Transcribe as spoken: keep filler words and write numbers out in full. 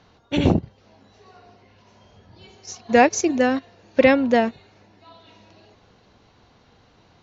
Всегда-всегда. Прям да.